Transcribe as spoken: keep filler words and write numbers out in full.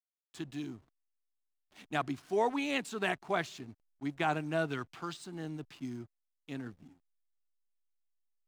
to do? Now, before we answer that question, we've got another person in the pew interview.